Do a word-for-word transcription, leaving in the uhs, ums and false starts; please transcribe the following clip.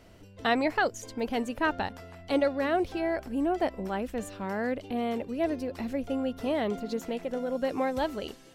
I'm your host, Mackenzie Kappa, and around here, we know that life is hard and we gotta do everything we can to just make it a little bit more lovely.